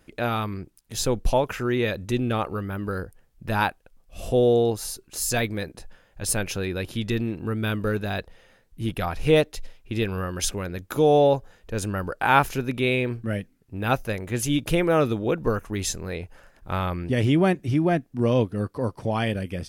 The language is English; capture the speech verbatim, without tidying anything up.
Um, so Paul Kariya did not remember that whole s- segment, essentially. Like, he didn't remember that he got hit. He didn't remember scoring the goal. Doesn't remember after the game. Right. Nothing. Because he came out of the woodwork recently. Um, yeah, he went he went rogue or or quiet, I guess